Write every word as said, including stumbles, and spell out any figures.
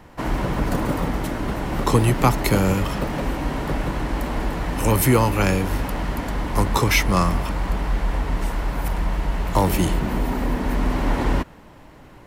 Connu par cœur, revu en rêve, en cauchemar, en vie.